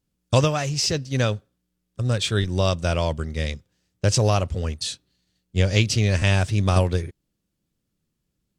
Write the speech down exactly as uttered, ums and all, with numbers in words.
Although I, he said, you know, I'm not sure he loved that Auburn game. That's a lot of points. You know, eighteen and a half, he modeled it.